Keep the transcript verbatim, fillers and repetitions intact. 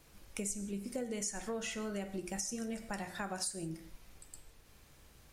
que simplifica el desarrollo de aplicaciones para Java Swing.